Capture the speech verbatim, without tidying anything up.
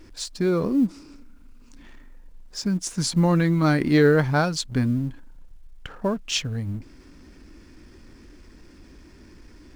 Still, since this morning my ear has been torturing.